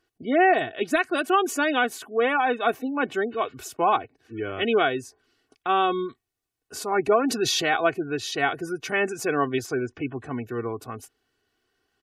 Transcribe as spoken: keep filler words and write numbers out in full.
Yeah, exactly. That's what I'm saying. I swear, I, I think my drink got spiked. Yeah. Anyways, um, so I go into the shower, like the shower, because the transit center, obviously, there's people coming through it all the time.